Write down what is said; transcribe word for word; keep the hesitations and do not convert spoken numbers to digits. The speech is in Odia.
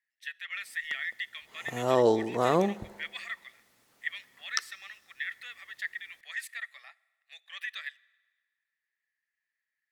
ଯେତେବେଳେ ସେହି ଆଇଟି କମ୍ପାନୀ ଆଉ ଆଉ ବ୍ୟବହାର କଲା ଏବଂ ପରେ ସେମାନଙ୍କୁ ନିର୍ଦ୍ଦୟ ଭାବେ ଚାକିରିରୁ ବହିଷ୍କାର କଲା, ମୁଁ କ୍ରୋଧିତ ହେଲି।